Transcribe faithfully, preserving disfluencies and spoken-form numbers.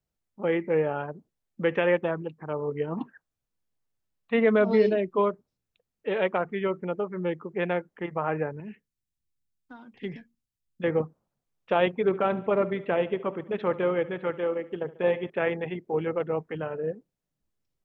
वही तो यार, बेचारे का टैबलेट खराब हो गया। ठीक है, मैं अभी है ना वही। एक और ए- एक आखिरी जोक सुना, तो फिर मेरे को है ना कहीं बाहर जाना है। हाँ ठीक ठीक है। है। देखो, चाय की दुकान पर अभी चाय के कप इतने छोटे हो गए, इतने छोटे हो गए कि लगता है कि चाय नहीं पोलियो का ड्रॉप पिला रहे हैं।